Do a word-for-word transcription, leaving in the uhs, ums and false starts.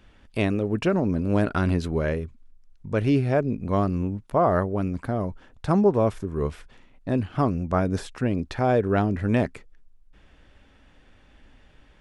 And the gentleman went on his way, but he hadn't gone far when the cow tumbled off the roof and hung by the string tied round her neck.